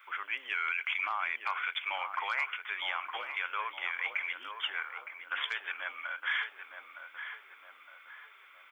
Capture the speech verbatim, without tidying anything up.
Aujourd'hui, euh, le climat est parfaitement correct, il y a un bon dialogue économique, la Suède est même